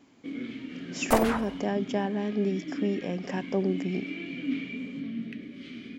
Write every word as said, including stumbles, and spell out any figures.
Strand Hotel, Jalan Lye Kwee and Katong V